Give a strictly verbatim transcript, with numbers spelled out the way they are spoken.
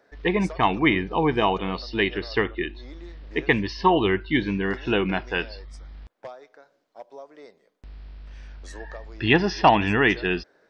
They can come with or without an oscillator circuit. They can be soldered using the reflow method. Piezo sound generators